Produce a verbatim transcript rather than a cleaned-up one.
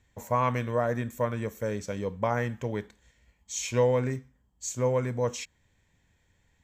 farming right in front of your face and you're buying to it slowly, slowly but